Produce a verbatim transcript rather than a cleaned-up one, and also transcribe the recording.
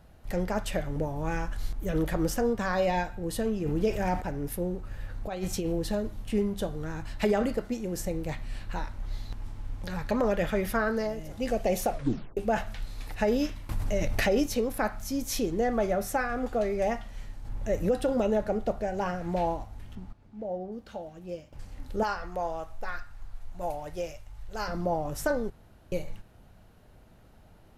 更加祥和啊，人禽生態啊互相饒益啊，貧富貴賤互相尊重啊，係有呢個必要性嘅嚇。啊，咁啊，我哋去翻咧呢個第十頁啊，喺誒啟請法之前咧，咪有三句嘅誒，如果中文有咁讀嘅，南無母陀耶，南無達摩耶，南無僧耶。